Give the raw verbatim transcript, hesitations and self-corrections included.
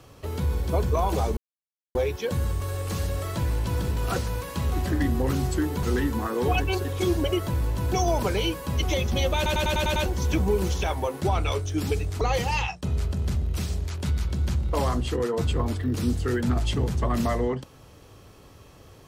Not long, I wager. It could be one and two, believe my lord. One and two minutes? Normally, it takes me about months to woo someone. One or two minutes, but I have. Oh, I'm sure your charms can come through in that short time, my lord.